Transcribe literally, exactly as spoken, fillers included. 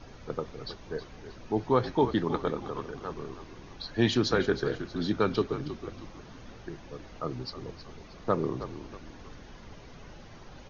だったらしくて、僕は飛行機の中だったので、多分編集されてて、にじかんちょっとにじゅっぷんあるんですけど、多分、